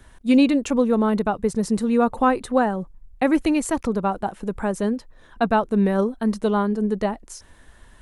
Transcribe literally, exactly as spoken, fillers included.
You needn't trouble your mind about business until you are quite well. Everything is settled about that for the present, about the mill and the land and the debts.